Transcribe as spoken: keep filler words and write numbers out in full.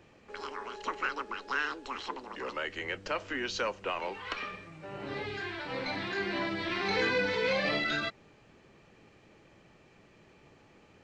You're making it tough for yourself, Donald.